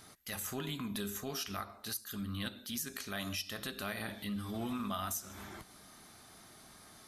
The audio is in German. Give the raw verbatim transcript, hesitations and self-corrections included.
Der vorliegende Vorschlag diskriminiert diese kleinen Städte daher in hohem Maße.